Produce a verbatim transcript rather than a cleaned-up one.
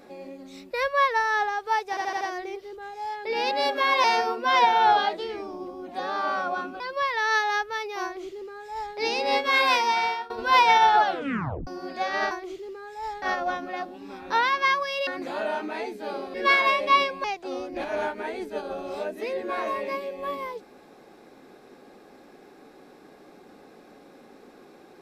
Nemalo bajali lini male umayo wajuda wa nemalo bajali lini male umayo wajuda wa mlagu ama wiri ndara maizo male ngai mwedi ndara maizo zili male ngai